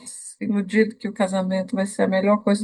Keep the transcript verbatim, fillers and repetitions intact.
iludido que o casamento vai ser a melhor coisa